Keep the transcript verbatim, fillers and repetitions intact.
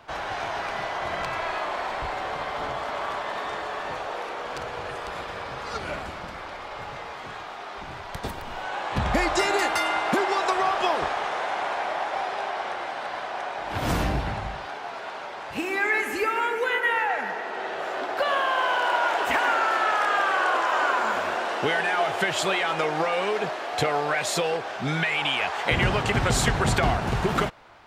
He did it! He won the Rumble! Here is your winner, Gunther! We are now officially on the road to WrestleMania, and you're looking at the superstar who